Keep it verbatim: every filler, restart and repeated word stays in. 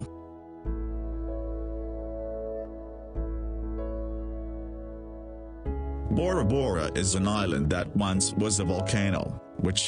Bora Bora is an island that once was a volcano, which